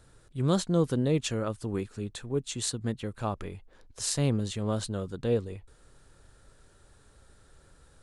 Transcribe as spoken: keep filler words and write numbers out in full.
You must know the nature of the weekly to which you submit your copy, the same as you must know the daily.